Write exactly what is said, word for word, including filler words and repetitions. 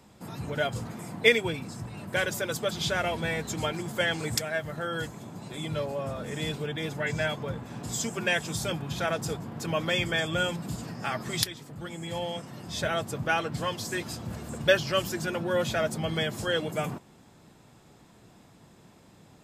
whatever. Anyways, got to send a special shout out, man, to my new family. If y'all haven't heard, you know, uh, it is what it is right now, but Supernatural Symbol. Shout out to, to my main man, Lim. I appreciate you for bringing me on. Shout out to Valor Drumsticks, the best drumsticks in the world. Shout out to my man, Fred with Valor.